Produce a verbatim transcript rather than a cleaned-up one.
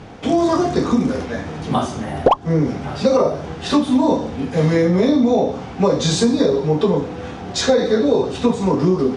遠ざかってくんだよね。きますね。うん。だから一つの エムエムエー もまあ実践には最も近いけど一つのルール